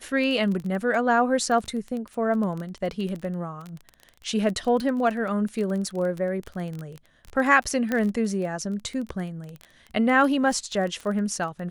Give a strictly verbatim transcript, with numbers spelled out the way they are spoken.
free and would never allow herself to think for a moment that he had been wrong. She had told him what her own feelings were very plainly, perhaps in her enthusiasm too plainly, and now he must judge for himself and